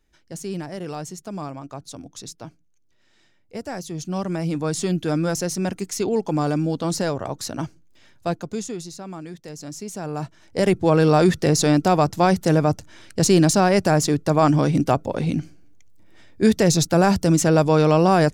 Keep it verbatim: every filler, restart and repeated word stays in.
ja siinä erilaisista maailmankatsomuksista. Etäisyys normeihin voi syntyä myös esimerkiksi ulkomaille muuton seurauksena. Vaikka pysyisi saman yhteisön sisällä, eri puolilla yhteisöjen tavat vaihtelevat ja siinä saa etäisyyttä vanhoihin tapoihin. Yhteisöstä lähtemisellä voi olla laajat